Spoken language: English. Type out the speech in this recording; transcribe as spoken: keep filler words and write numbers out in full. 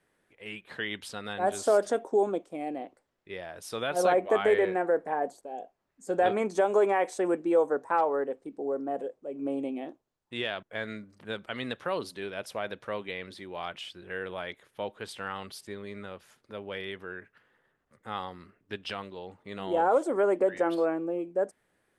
eight creeps and then That's just... such a cool mechanic. Yeah, so that's I like, like that why... they didn't ever patch that. So that the... means jungling actually would be overpowered if people were meta like maining it. Yeah, and the I mean the pros do. That's why the pro games you watch, they're like focused around stealing the the wave or um the jungle, you know. Yeah, I was a really good creeps. jungler in League. That's